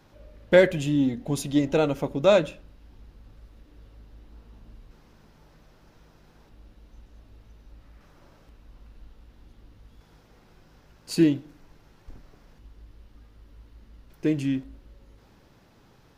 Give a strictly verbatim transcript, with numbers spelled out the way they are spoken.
Perto de conseguir entrar na faculdade? Sim, entendi.